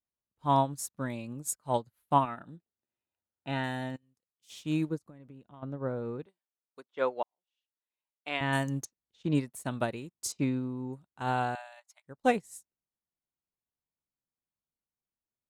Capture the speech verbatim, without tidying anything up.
Palm Springs called Farm, and she was going to be on the road with Joe Walsh, and she needed somebody to uh, take her place.